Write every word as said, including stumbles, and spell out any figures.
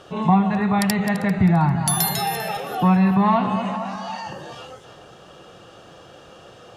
Boundary বাইরে চার চারটি রান। পরের বল